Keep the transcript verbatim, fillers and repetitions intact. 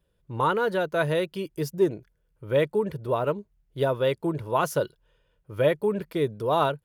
माना जाता है कि इस दिन वैकुंठ द्वारम या वैकुंठ वासल, वैकुंठ के द्वार